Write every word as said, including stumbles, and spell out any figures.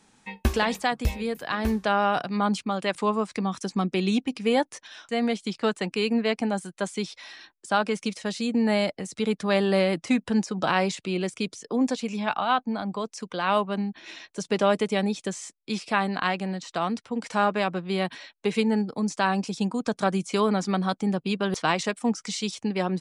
Gleichzeitig wird einem da manchmal der Vorwurf gemacht, dass man beliebig wird. Dem möchte ich kurz entgegenwirken, also dass ich sage, es gibt verschiedene spirituelle Typen zum Beispiel. Es gibt unterschiedliche Arten, an Gott zu glauben. Das bedeutet ja nicht, dass ich keinen eigenen Standpunkt habe, aber wir befinden uns da eigentlich in guter Tradition. Also man hat in der Bibel zwei Schöpfungsgeschichten. Wir haben